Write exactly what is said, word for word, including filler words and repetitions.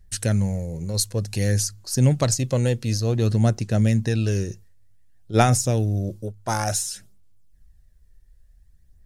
Ficar no nosso podcast. Se não participa no episódio, automaticamente ele lança o, o passe